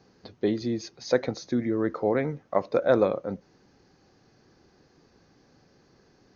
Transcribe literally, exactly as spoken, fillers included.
The Basees' second studio recording after Ella and